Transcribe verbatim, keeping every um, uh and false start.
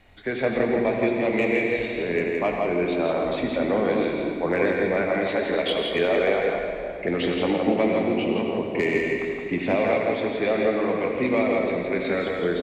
Es que esa preocupación también es eh, parte de esa visita, ¿no? Es poner encima de la mesa que la sociedad vea que nos estamos jugando mucho, ¿no? Porque quizá ahora pues el ciudadano no lo perciba, las empresas pues